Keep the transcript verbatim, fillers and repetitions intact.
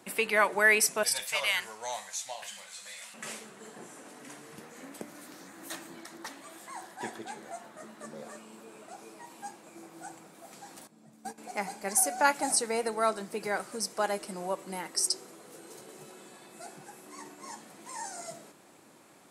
Figure out where he's supposed to fit in. We're wrong. The smallest one is a male. Good picture. Yeah, gotta sit back and survey the world and figure out whose butt I can whoop next.